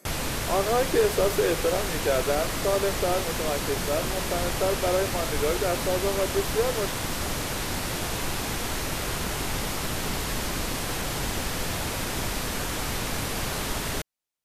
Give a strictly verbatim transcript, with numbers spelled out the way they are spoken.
آنها که احساس احترام می‌کردند سالم‌تر، متمرکزتر، مستندتر برای ماندگاری در سازمان و بسیار باش